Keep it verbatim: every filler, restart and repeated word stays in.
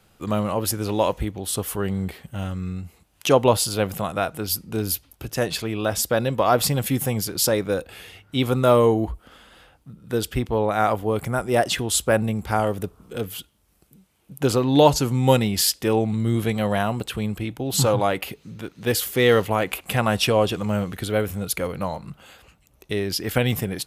the moment. Obviously, there's a lot of people suffering um, job losses and everything like that. There's there's potentially less spending, but I've seen a few things that say that even though there's people out of work and that, the actual spending power of the of there's a lot of money still moving around between people. So mm-hmm. like th- this fear of like, can I charge at the moment because of everything that's going on, is if anything, it's